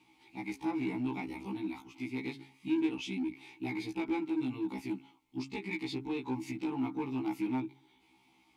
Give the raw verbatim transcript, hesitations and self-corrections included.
la que está liando Gallardón en la justicia, que es inverosímil, la que se está plantando en educación. ¿Usted cree que se puede concitar un acuerdo nacional